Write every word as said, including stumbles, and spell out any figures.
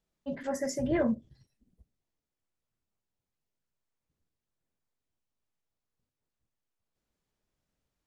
E que você seguiu?